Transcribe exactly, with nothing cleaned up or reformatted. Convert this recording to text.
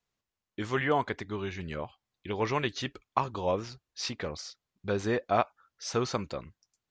Évoluant en catégorie junior, il rejoint l'équipe Hargroves Seagulls basée à Southampton.